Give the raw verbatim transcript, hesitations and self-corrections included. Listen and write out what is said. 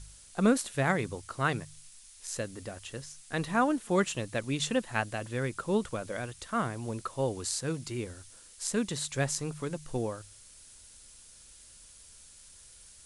"A most variable climate," said the Duchess, "and how unfortunate that we should have had that very cold weather at a time when coal was so dear, so distressing for the poor."